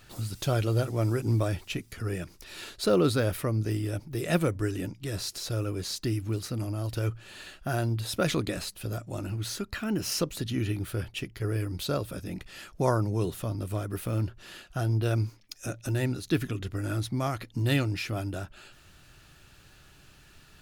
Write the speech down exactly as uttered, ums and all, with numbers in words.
was the title of that one, written by Chick Corea. Solos there from the uh, the ever-brilliant guest soloist Steve Wilson on alto, and special guest for that one, who was so kind of substituting for Chick Corea himself, I think, Warren Wolf on the vibraphone, and um, a, a name that's difficult to pronounce, Mark Neonschwander.